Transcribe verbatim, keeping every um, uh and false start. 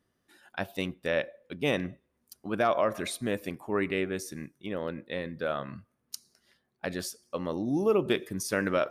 I think that, again, without Arthur Smith and Corey Davis and, you know, and, and um, I just am a little bit concerned about